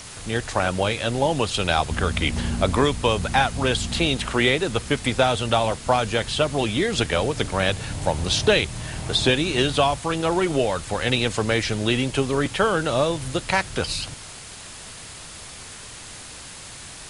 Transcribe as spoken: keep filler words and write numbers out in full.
near Tramway and Lomas in Albuquerque. A group of at-risk teens created the fifty thousand dollar project several years ago with a grant from the state. The city is offering a reward for any information leading to the return of the cactus.